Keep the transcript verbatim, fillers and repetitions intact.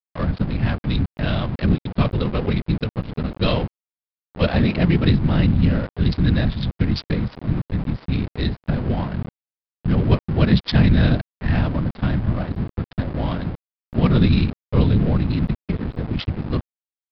or something happening, um, and we can talk a little about where you think the Russians are going to go. But I think everybody's mind here, at least in the national security space in, in D C, is Taiwan. You know, what what does China have on the time horizon for Taiwan? What are the early warning indicators that we should be looking